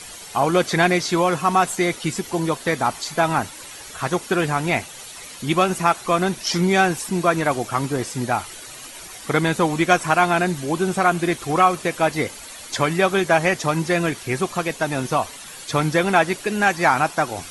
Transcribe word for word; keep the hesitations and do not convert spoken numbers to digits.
아울러 지난해 시월 하마스의 기습공격 때 납치당한 가족들을 향해 이번 사건은 중요한 순간이라고 강조했습니다. 그러면서 우리가 사랑하는 모든 사람들이 돌아올 때까지 전력을 다해 전쟁을 계속하겠다면서 전쟁은 아직 끝나지 않았다고